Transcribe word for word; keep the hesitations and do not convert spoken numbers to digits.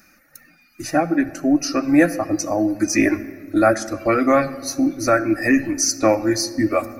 Ich habe den Tod schon mehrfach ins Auge gesehen, leitete Holger zu seinen Helden-Storys über.